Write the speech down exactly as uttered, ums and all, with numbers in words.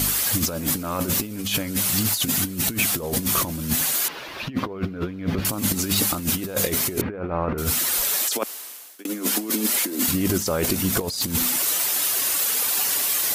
und seine Gnade denen schenkt, die zu ihm durch Glauben kommen. Vier goldene Ringe befanden sich an jeder Ecke der Lade. Zwei Ringe wurden für jede Seite gegossen.